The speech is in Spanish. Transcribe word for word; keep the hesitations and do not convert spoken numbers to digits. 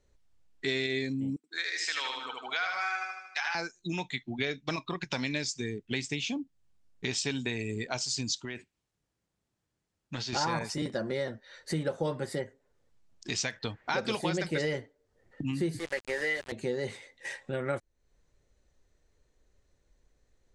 Eh, Sí. Ese lo, lo jugaba. Ah, uno que jugué, bueno, creo que también es de PlayStation, es el de Assassin's Creed. No sé si sea Ah, ese. sí, también. Sí, lo juego en P C. Exacto. Ah, Lo tú que lo sí jugaste me en P C. quedé. Mm. Sí, sí, me quedé, me quedé. No, no